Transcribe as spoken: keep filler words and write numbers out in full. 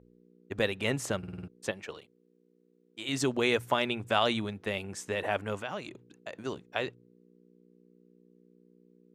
to bet against something, essentially, is a way of finding value in things that have no value. I, I